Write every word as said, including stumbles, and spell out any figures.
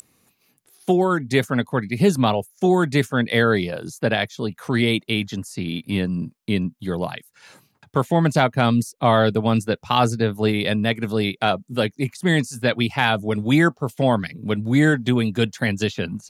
four different, according to his model, four different areas that actually create agency in in your life. Performance outcomes are the ones that positively and negatively, uh, like the experiences that we have when we're performing, when we're doing good transitions.